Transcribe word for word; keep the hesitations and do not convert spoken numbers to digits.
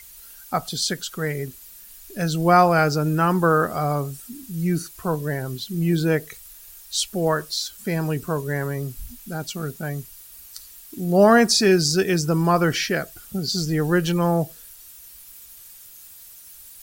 up to sixth grade, as well as a number of youth programs, music, sports, family programming, that sort of thing. Lawrence is is the mothership. This is the original